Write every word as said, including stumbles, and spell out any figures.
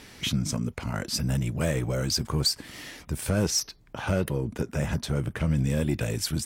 on the pirates in any way, whereas of course the first hurdle that they had to overcome in the early days was